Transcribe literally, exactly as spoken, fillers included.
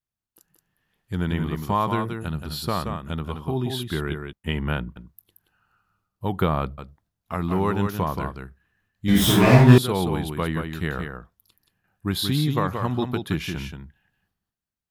In the name of the Father, and of the Son, and of the Holy Spirit. Amen. O God, our Lord and Father, you surround us always by your care. Receive our humble petition,